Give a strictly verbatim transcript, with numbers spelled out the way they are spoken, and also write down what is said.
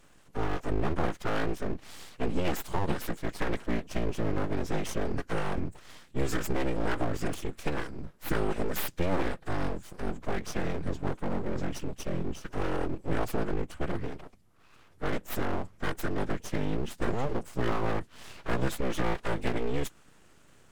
uh, a number of times, and, and he has told us if you're trying to create change in an organization, um, use as many levers as you can. So in the spirit of, of Greg Shea and his work on organizational change, um, we also have a new Twitter handle. Right, so that's another change that hopefully our, our listeners are, are getting used to.